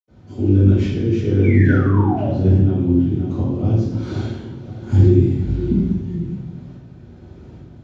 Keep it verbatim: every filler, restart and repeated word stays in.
خوندن شعر شعر دیگر بود تو ذهنم بود توی کاغذ، ولی